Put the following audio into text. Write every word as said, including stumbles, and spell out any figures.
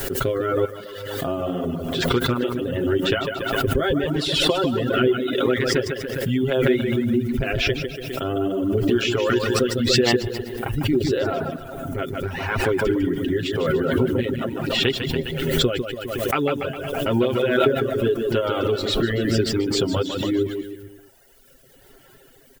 for Colorado, um, just click on it and reach out. Brian, man, this is fun, man. I, like I said, you have a unique passion um, with your stories. It's like you said, I think it was uh, about, about halfway through your, your story. We're like, oh man, I'm like shaking. So, like, I love that. I love that, that uh, those experiences mean so much to you.